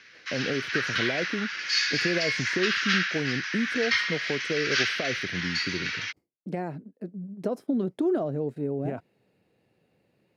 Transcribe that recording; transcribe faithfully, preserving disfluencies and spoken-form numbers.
En even ter vergelijking, in twintig zeventien kon je in Utrecht nog voor twee euro vijftig een biertje drinken. Ja, dat vonden we toen al heel veel, hè? Ja.